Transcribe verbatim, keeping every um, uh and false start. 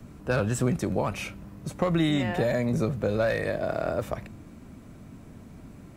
that I just went to watch. It's probably yeah. Gangs of Ballet. Uh, fuck.